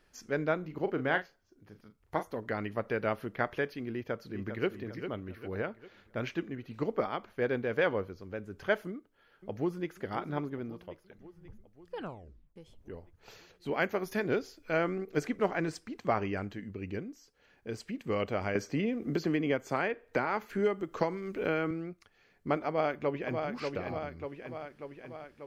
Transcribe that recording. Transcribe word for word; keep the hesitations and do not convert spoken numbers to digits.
Wenn dann die Gruppe merkt, das passt doch gar nicht, was der da für Plättchen gelegt hat zu dem Begriff, den sieht man nämlich vorher, dann stimmt nämlich die Gruppe ab, wer denn der Werwolf ist. Und wenn sie treffen, obwohl sie nichts geraten haben, gewinnen sie trotzdem. Genau. Ja. So einfaches Tennis. Ähm, es gibt noch eine Speed-Variante übrigens. Äh, Speedwörter heißt die. Ein bisschen weniger Zeit. Dafür bekommt ähm, man aber, glaube ich, einen Buchstaben. Glaube ich, ein, glaube ich, ein, glaube ich, ein,